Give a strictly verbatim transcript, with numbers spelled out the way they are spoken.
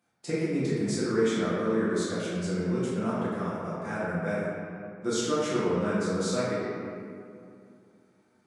Taking into consideration our earlier discussions in the glitch panopticon about pattern embedding, the structural lens of a psychic